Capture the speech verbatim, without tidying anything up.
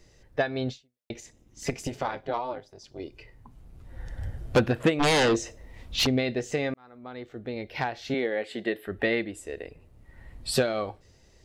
that means she makes sixty-five dollars this week. But the thing is, she made the same amount of money for being a cashier as she did for babysitting. So